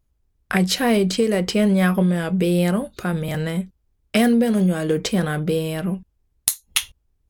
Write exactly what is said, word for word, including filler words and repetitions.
Acai tye latin nyako me abiro pa mine, en bene onywalo lutino abiro.